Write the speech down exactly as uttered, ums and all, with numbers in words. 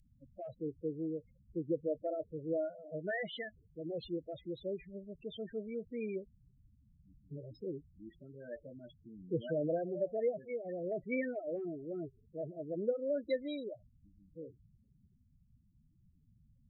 Faço fazia, por exemplo, o aparato fazia a mecha, a mecha ia para as fiações, mas as fiações faziam o fio. Não era assim. E o André é mais fino. O André é uma bateria fina, era fino, era melhor longe que havia.